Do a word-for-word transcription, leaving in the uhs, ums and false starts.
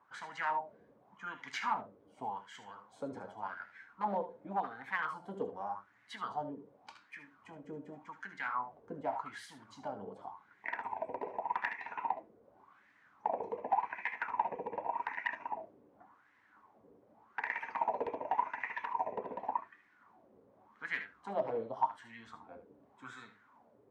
烧焦，就是不呛所所生产出来的。那么如果我们放的是这种啊，基本上就就就就就更加更加可以肆无忌惮的，我操！而且这个还有一个好处就是什么呢？就是